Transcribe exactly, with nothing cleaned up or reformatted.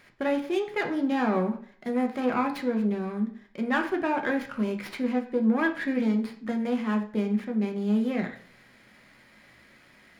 But I think that we know, and that they ought to have known, enough about earthquakes to have been more prudent than they have been for many a year.